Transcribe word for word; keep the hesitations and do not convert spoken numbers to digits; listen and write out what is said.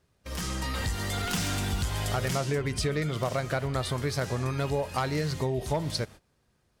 Además, Leo Biccioli nos va a arrancar una sonrisa con un nuevo Aliens Go Home.